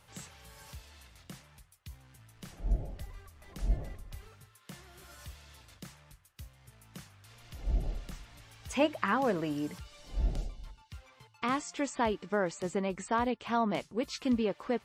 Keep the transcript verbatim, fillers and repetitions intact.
Take our lead. Astrocyte Verse is an exotic helmet which can be equipped